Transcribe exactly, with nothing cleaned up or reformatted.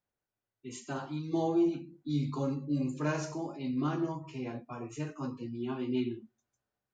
Está inmóvil y con un frasco en mano que al parecer contenía veneno.